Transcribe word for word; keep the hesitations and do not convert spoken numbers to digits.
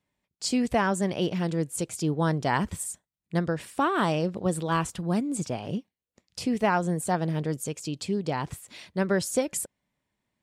two thousand eight hundred sixty-one deaths. Number five was last Wednesday, two thousand seven hundred sixty-two deaths. Number six,